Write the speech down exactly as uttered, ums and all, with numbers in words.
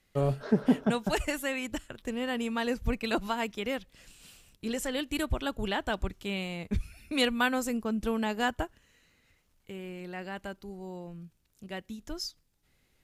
Oh. No puedes evitar tener animales porque los vas a querer. Y le salió el tiro por la culata porque mi hermano se encontró una gata. Eh, la gata tuvo gatitos